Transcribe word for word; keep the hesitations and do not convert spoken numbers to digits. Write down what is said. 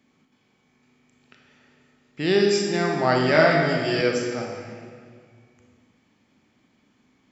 песня моя невеста.